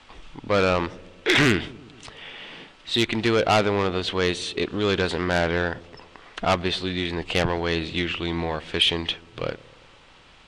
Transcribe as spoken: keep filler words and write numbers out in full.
But um, so you can do it either one of those ways. It really doesn't matter. Obviously, using the camera way is usually more efficient, but